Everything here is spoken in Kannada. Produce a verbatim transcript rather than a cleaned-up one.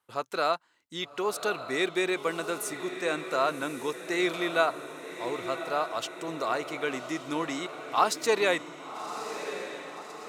ಅವ್ರ್ ಹತ್ರ ಈ ಟೋಸ್ಟರ್ ಬೇರ್ಬೇರೆ ಬಣ್ಣದಲ್ ಸಿಗುತ್ತೆ ಅಂತ ನಂಗ್ ಗೊತ್ತೇ ಇರ್ಲಿಲ್ಲ. ಅವ್ರ್ ಹತ್ರ ಅಷ್ಟೊಂದ್ ಆಯ್ಕೆಗಳ್ ಇದ್ದಿದ್ ನೋಡಿ ಆಶ್ಚರ್ಯ ಆಯ್ತು.